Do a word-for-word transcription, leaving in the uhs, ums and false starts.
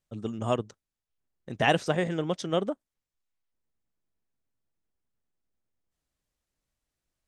النهارده. انت عارف صحيح ان الماتش النهارده؟